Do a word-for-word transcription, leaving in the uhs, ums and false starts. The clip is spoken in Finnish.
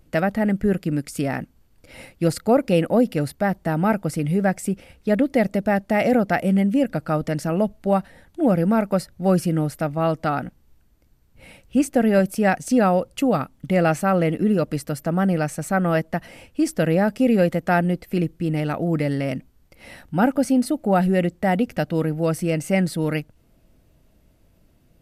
tävät hänen pyrkimyksiään. Jos korkein oikeus päättää Marcosin hyväksi ja Duterte päättää erota ennen virkakautensa loppua, nuori Marcos voisi nousta valtaan. Historioitsija Xiao Chua de la Sallen yliopistosta Manilassa sanoi, että historiaa kirjoitetaan nyt Filippiineillä uudelleen. Marcosin sukua hyödyttää diktatuurivuosien sensuuri.